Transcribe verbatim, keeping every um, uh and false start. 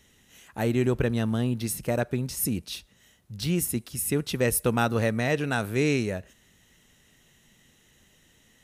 Aí ele olhou pra minha mãe e disse que era apendicite. Disse que se eu tivesse tomado o remédio na veia…